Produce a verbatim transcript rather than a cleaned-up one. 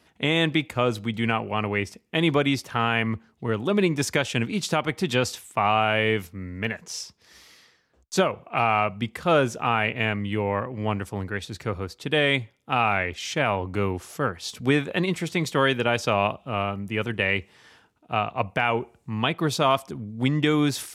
And because we do not want to waste anybody's time, we're limiting discussion of each topic to just five minutes. So, uh, because I am your wonderful and gracious co-host today, I shall go first with an interesting story that I saw um, the other day uh, about Microsoft Windows